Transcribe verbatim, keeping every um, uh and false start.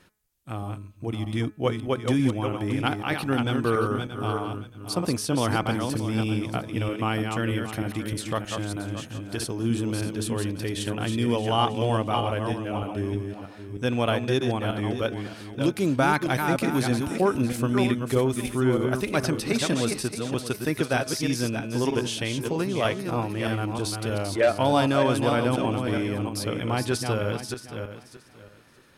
Um, what do you do? What what do you want to be? And I, I can remember um, something similar happening to me. Uh, you know, in my journey of kind of deconstruction and disillusionment, disorientation. I knew a lot more about what I didn't want to do than what I did want to do. But looking back, I think it was important for me to go through. I think my temptation was to was to think of that season a little bit shamefully, like, oh man, I'm just uh, all I know is what I don't want to be. And so, am I just a